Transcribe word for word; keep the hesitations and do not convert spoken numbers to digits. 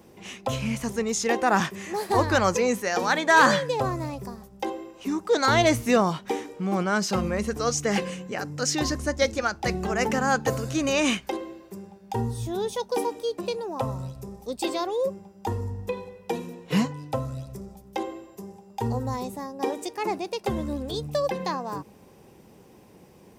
警察に知れたら僕の人生終わりだ。いいではないか。よくないですよ。もう何社面接落ちてやっと就職先が決まってこれからって時に。就職先ってのはうちじゃろ？え？お前さんがうちから出てくるの見とったわ。